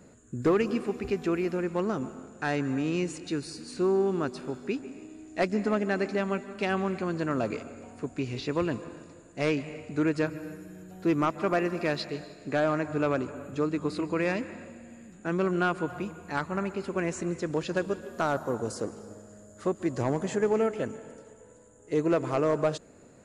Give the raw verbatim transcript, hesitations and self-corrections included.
দৌড়ে গিয়ে ফুপিকে জড়িয়ে ধরে বললাম, I missed you so much ফুপি, একদিন তোমাকে না দেখলে আমার কেমন কেমন যেন লাগে। ফুপি হেসে বললেন, এই দূরে যা, তুই মাত্র বাইরে থেকে আসলি, গায়ে অনেক ধুলাবালি, জলদি গোসল করে আয়। আমি বললাম, না ফুপি, এখন আমি কিছুক্ষণ এসির নিচে বসে থাকবো, তারপর গোসল। ফুপি ধমকে সুরে বলে উঠলেন, এগুলা ভালো অভ্যাস